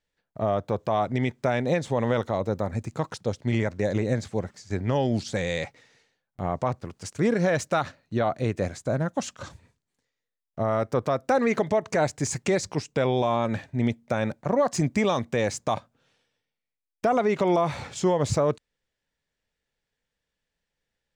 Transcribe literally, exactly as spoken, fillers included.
Uh, tota, nimittäin ensi vuonna velkaa otetaan heti kaksitoista miljardia, eli ensi vuodeksi se nousee. Uh, pahoittelut tästä virheestä ja ei tehdä sitä enää koskaan. Uh, tota, tämän viikon podcastissa keskustellaan nimittäin Ruotsin tilanteesta. Tällä viikolla Suomessa on